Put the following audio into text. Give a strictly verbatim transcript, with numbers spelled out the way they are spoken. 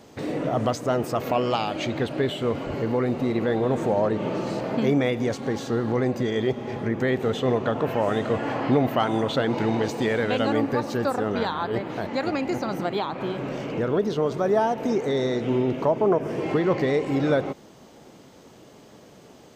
abbastanza fallaci che spesso e volentieri vengono fuori mm. e i media spesso e volentieri, ripeto e sono cacofonico, non fanno sempre un mestiere vengono veramente un po' eccezionale. Ecco. Gli argomenti sono svariati? Gli argomenti sono svariati e mh, coprono quello che è il